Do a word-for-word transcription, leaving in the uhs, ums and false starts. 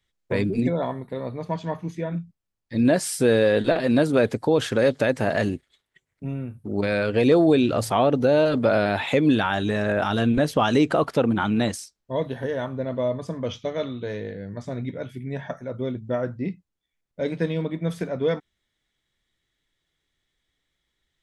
طب ليه كده فاهمني؟ يا عم كده؟ الناس ما عادش معاها فلوس يعني؟ الناس آه، لا، الناس بقت القوة الشرائية بتاعتها أقل. امم. وغلو الأسعار ده بقى حمل على على الناس وعليك أكتر من على الناس. اه دي حقيقة يا عم. ده انا ب- مثلا بشتغل آه، مثلا اجيب ألف جنيه حق الادوية اللي اتباعت دي، اجي تاني يوم اجيب نفس الادوية